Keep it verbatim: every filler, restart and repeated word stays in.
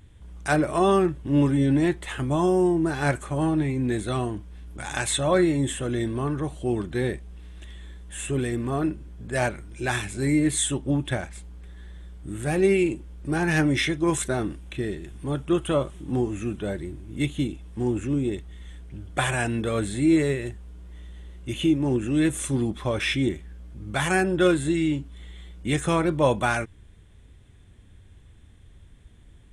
الان موریونه تمام ارکان این نظام و عصای این سلیمان رو خورده. سلیمان در لحظه سقوط است. ولی من همیشه گفتم که ما دو تا موضوع داریم، یکی موضوع براندازیه، یکی موضوع فروپاشیه. براندازی یک کار با بر